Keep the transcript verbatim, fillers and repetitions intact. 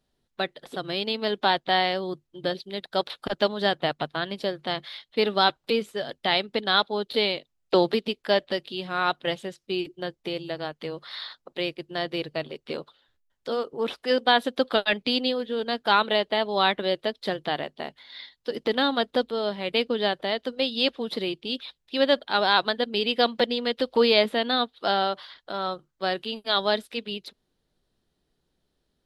But समय ही नहीं मिल पाता है, वो दस मिनट कब खत्म हो जाता है पता नहीं चलता है। फिर वापस टाइम पे ना पहुंचे तो भी दिक्कत है कि हाँ आप प्रेसेस भी इतना देर लगाते हो, ब्रेक इतना देर कर लेते हो। तो उसके बाद से तो कंटिन्यू जो ना काम रहता है वो आठ बजे तक चलता रहता है। तो इतना मतलब हेडेक हो जाता है। तो मैं ये पूछ रही थी कि मतलब अब आ- मतलब मेरी कंपनी में तो कोई ऐसा ना वर्किंग आवर्स के बीच